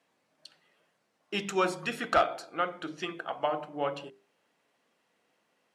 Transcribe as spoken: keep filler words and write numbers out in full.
It was difficult not to think about what he